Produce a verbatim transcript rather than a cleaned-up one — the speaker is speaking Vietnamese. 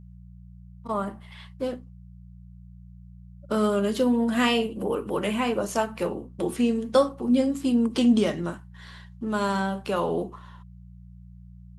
Rồi. Nhưng ờ, nói chung hay, bộ bộ đấy hay, bảo sao kiểu bộ phim tốt cũng những phim kinh điển mà mà kiểu